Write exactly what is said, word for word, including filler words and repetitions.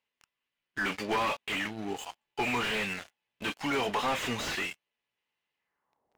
Le bois est lourd, homogène, de couleur brun foncé.